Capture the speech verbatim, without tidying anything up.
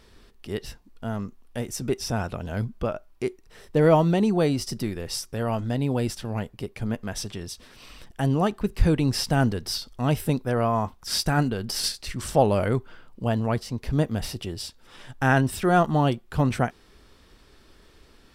It, um, it's a bit sad, I know, but it, there are many ways to do this. There are many ways to write git commit messages. And like with coding standards, I think there are standards to follow when writing commit messages. And throughout my contract